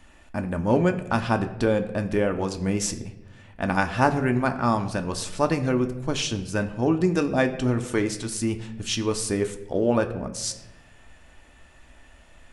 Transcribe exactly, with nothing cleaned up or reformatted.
And in a moment I had it turned, and there was Maisie. And I had her in my arms and was flooding her with questions, then holding the light to her face to see if she was safe all at once.